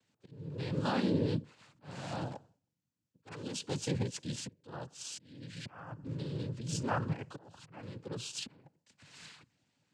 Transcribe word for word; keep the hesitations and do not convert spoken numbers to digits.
v specifických situacích žádný významný ochranný prostředek.